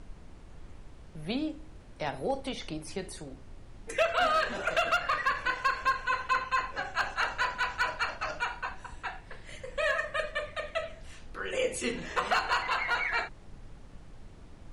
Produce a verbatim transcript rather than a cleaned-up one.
Wie erotisch geht's hier zu? Blödsinn!